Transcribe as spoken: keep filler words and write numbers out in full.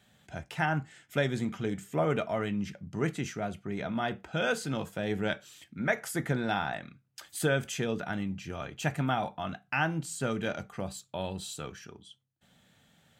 per can. Flavors include Florida orange, British raspberry, and my personal favorite, Mexican lime. Serve chilled and enjoy. Check them out on And Soda across all socials.